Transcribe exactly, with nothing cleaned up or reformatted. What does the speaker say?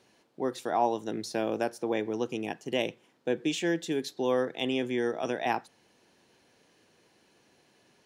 works for all of them, so that's the way we're looking at today. But be sure to explore any of your other apps.